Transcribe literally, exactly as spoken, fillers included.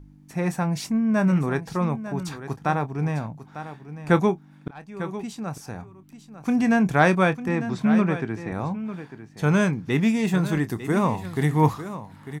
세상 신나는 세상 노래 틀어놓고 신나는 자꾸 노래 따라 부르네요. 자꾸 따라 부르네요. 결국 라디오로 핏이 났어요. 쿤디는 드라이브 할 때 무슨 노래 들으세요? 저는 내비게이션 소리 듣고요. 그리고